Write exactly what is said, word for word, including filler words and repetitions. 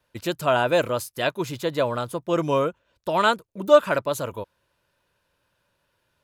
गोंयच्या थळाव्या रस्त्याकुशीच्या जेवणाचो परमळ तोंडांत उदक हाडपासारको.